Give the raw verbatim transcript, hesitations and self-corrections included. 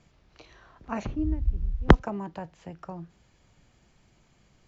афина переделка мотоцикл